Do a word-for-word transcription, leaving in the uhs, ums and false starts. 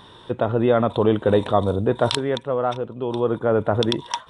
தகுதியான தொழில் கிடைக்காமல் இருந்து தகுதியற்றவராக இருந்து ஒருவருக்கு அது தகுதி